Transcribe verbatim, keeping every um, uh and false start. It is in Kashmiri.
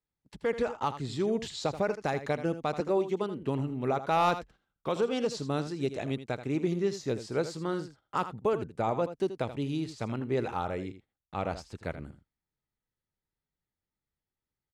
پٮ۪ٹھٕ اکھ زیوٗٹھ سفر طے کرنہٕ پتہٕ گوٚو یِمن دۄن ہُنٛد مُلاقات قزوینس منٛز، ییٚتہِ امہِ تقریبہِ ہٕنٛدِس سلسلس منٛز اکھ بٔڑ دعوت تہٕ تفریحی سمن ویل آرٲیی آراستہٕ کرنہٕ۔